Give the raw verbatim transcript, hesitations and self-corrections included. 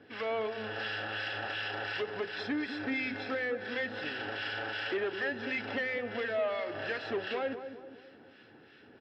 So, with a two-speed transmission, it originally came with uh, just a one